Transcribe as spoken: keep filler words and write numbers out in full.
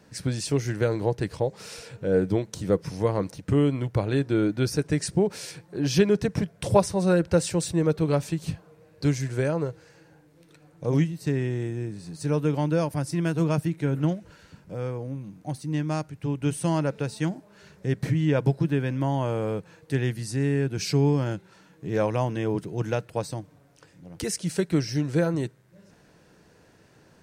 Exposition Jules Verne grand écran, euh, donc qui va pouvoir un petit peu nous parler de, de cette expo. J'ai noté plus de trois cents adaptations cinématographiques de Jules Verne. Ah oui, c'est, c'est l'ordre de grandeur. Enfin, cinématographique, euh, non. Euh, on, en cinéma, plutôt deux cents adaptations. Et puis, il y a beaucoup d'événements euh, télévisés, de shows. Euh, et alors là, on est au, au-delà de trois cents. Voilà. Qu'est-ce qui fait que Jules Verne est